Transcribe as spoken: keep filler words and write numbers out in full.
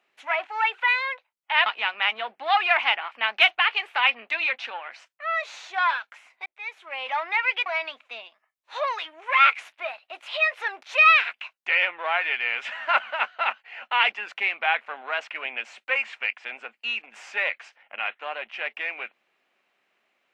Rifle I found? Emma, young man, you'll blow your head off. Now get back inside and do your chores. Oh, shucks. At this rate, I'll never get anything. Holy rackspit! It's Handsome Jack! Damn right it is. I just came back from rescuing the space vixens of Eden six, and I thought I'd check in with...